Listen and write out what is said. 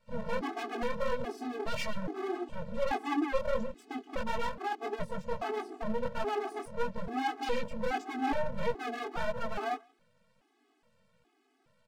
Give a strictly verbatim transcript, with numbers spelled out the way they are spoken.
Lembra esse baixamento. Geração a gente tem que trabalhar para poder sustentar nossa família, pagar nossas contas. Não é que a gente gosta, não é que a gente vai trabalhar.